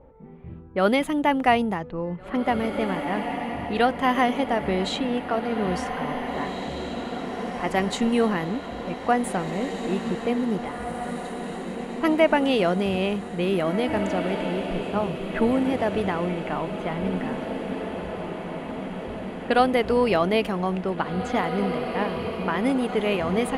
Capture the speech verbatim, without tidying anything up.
연애 상담가인 나도 상담할 때마다 이렇다 할 해답을 쉬이 꺼내놓을 수가 없다. 가장 중요한 객관성을 잃기 때문이다. 상대방의 연애에 내 연애 감정을 대입해서 좋은 해답이 나올 리가 없지 않은가. 그런데도 연애 경험도 많지 않은 내가 많은 이들의 연애